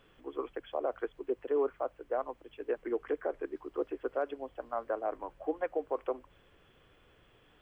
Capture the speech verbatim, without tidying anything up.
abuzul sexual a crescut de trei ori față de anul precedent. Eu cred că ar trebui cu toții să tragem un semnal de alarmă. Cum ne comportăm